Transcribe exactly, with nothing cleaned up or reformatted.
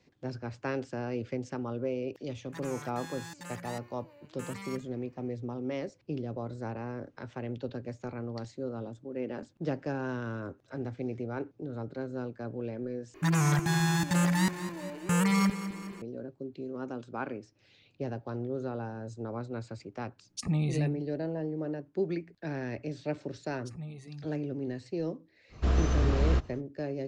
desgastant-se i fent-se malbé, i això provocava pues, que cada cop tot estigués una mica més malmès, i llavors ara farem tota aquesta renovació de les voreres, ja que, en definitiva, nosaltres el que volem és millora contínua dels barris i adequant-los a les noves necessitats. Sneezing. I la millora en l'enllumenat públic eh, és reforçar Sneezing. La il·luminació, i també fem que hi